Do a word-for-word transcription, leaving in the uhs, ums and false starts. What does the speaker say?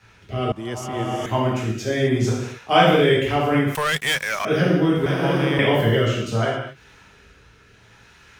part of the S E N commentary team. He's over there covering for it. Yeah, I had a word with on the off air, I should say.